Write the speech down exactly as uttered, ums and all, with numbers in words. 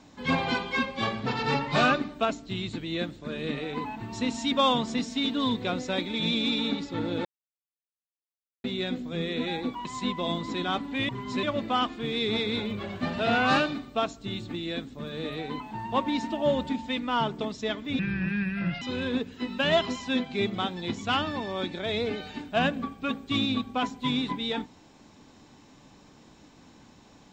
Un pastis bien frais, c'est si bon, c'est si doux quand ça glisse. Bien frais, si bon, c'est la paix, c'est au parfait. Un pastis bien frais, au bistrot tu fais mal ton service. Verse gaiement et sans regret, un petit pastis bien frais.